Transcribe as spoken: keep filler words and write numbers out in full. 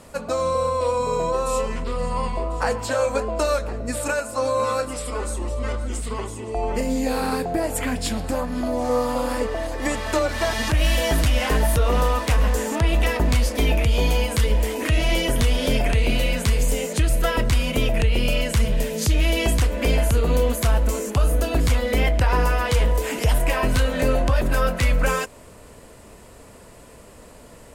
А чё в итоге не сразу? Не сразу, не сразу. И я опять хочу домой. Ведь только брызги от сока. Мы как мешки гризли. Грызли и грызли. Все чувства перегрызли. Чисто безумство тут в воздухе летает. Я скажу любовь, но ты прав.